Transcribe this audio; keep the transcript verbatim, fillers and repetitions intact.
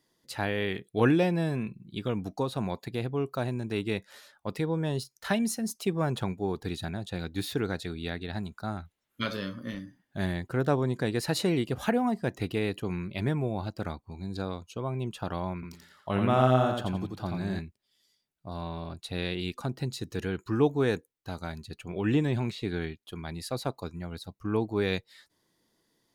잘 원래는 '이걸 묶어서 뭐 어떻게 해 볼까.' 했는데 이게 어떻게 보면 시 타임 센시티브한 정보들이잖아요. 저희가 뉴스를 가지고 이야기를 하니까. 맞아요. 예. 예. 그러다 보니까 이게 사실 이게 활용하기가 되게 좀 애매모호하더라고. 그래서 쪼박님처럼 얼마 얼마 전부터는 전부터는 어 제 이 콘텐츠들을 블로그에다가 인제 좀 올리는 형식을 좀 많이 썼었거든요. 그래서 블로그에